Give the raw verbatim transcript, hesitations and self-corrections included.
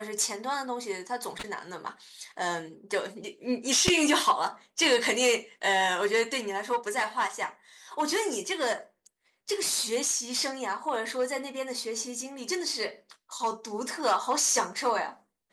是前端的东西它总是难的嘛，嗯，就你你你适应就好了，这个肯定呃，我觉得对你来说不在话下。我觉得你这个这个学习生涯或者说在那边的学习经历真的是好独特，好享受呀。